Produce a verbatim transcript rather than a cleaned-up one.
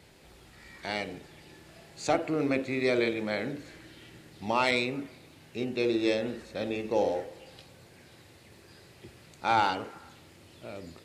and subtle material elements, mind, intelligence and ego are uh,